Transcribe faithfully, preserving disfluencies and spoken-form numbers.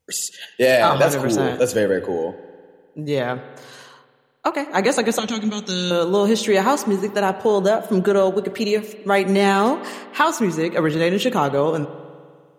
Yeah, that's cool. That's very, very cool. Yeah. Okay, I guess I guess I'm talking about the little history of house music that I pulled up from good old Wikipedia right now. House music originated in Chicago in